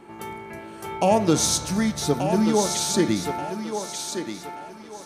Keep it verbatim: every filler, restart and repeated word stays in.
On the streets of New York City.